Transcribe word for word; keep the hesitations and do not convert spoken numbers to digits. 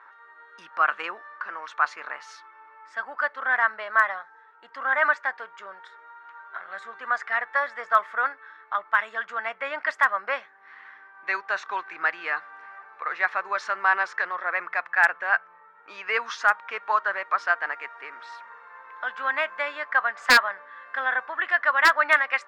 I per Déu que no els passi res. Segur que tornaran bé, mare, i tornarem a estar tots junts. En les últimes cartes, des del front, el pare i el Joanet deien que estaven bé. Déu t'escolti, Maria, però ja fa dues setmanes que no rebem cap carta i Déu sap què pot haver passat en aquest temps. El Joanet deia que avançaven, que la república acabarà guanyant aquesta